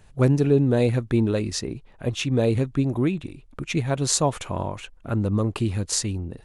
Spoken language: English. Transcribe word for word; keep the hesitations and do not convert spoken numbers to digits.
Gwendolen may have been lazy, and she may have been greedy, but she had a soft heart, and the monkey had seen this.